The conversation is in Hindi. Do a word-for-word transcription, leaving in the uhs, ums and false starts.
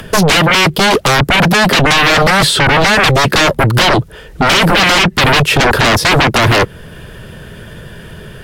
देवड़ी की आपूर्ति करने वाली सुरुला नदी का उद्गम मेघमलाई पर्वत श्रृंखला से होता है।